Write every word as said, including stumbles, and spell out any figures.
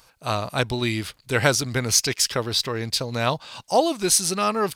uh, I believe. There hasn't been a Styx cover story until now. All of this is in honor of